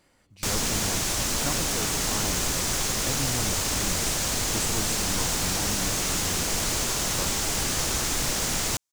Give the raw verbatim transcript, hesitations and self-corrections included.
jokingly, not with their time, everyone was saying this was the most monumental.